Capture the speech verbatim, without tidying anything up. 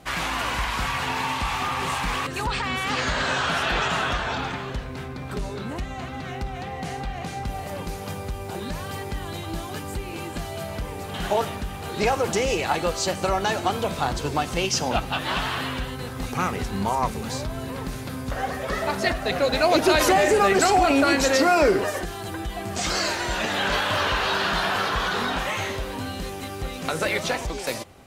Your hair. Oh, the other day I got said there are now underpants with my face on. Apparently it's marvellous. That's it. They know, they know what time it is. It says it on the screen, it's true. And is that your checkbook thing?